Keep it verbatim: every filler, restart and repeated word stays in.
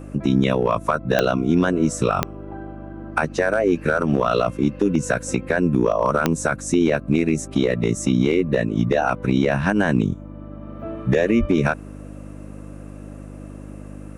Intinya wafat dalam iman Islam. Acara ikrar mualaf itu disaksikan dua orang saksi yakni Rizkia Desy dan Ida Apriya Hanani. Dari pihak